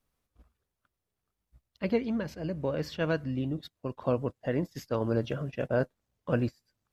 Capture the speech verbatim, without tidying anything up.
اگر این مسئله باعث شود لینوکس پرکاربردترین سیستم عامل جهان شود، عالی است.